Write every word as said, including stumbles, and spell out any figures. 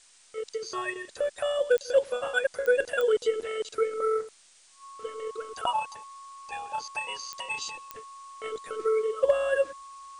Decided to call himself a hyper-intelligent edge trimmer. Then it went on, built a space station, and converted a lot of